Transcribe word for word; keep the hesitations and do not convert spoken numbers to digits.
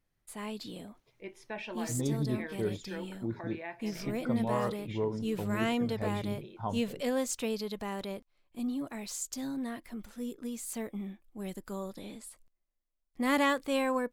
inside you. It specializes you still don't get it, do you? You've written about it, you've rhymed about it, you've illustrated about it, and you are still not completely certain where the gold is. Not out there where